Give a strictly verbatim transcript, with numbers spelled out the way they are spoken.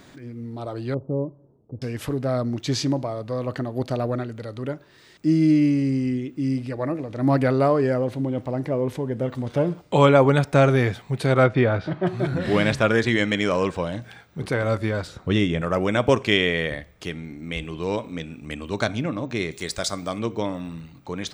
maravilloso, que se disfruta muchísimo para todos los que nos gusta la buena literatura. Y, y que bueno, que lo tenemos aquí al lado y es Adolfo Muñoz Palanca. Adolfo, ¿qué tal? ¿Cómo estás? Hola, buenas tardes. Muchas gracias. Buenas tardes y bienvenido, Adolfo, ¿eh? Muchas gracias. Oye, y enhorabuena porque que menudo, men, menudo camino, ¿no? Que, que estás andando con, con esto